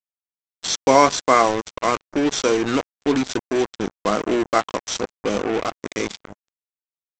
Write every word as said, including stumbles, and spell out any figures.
sparse files are also not fully supported by all backup software or applications.